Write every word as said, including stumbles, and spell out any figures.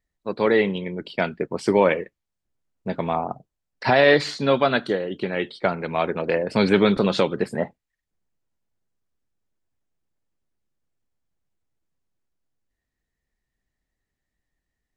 のトレーニングの期間ってこうすごい、なんかまあ、耐え忍ばなきゃいけない期間でもあるので、その自分との勝負ですね。